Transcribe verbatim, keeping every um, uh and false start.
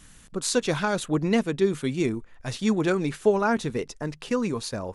But such a house would never do for you, as you would only fall out of it and kill yourself.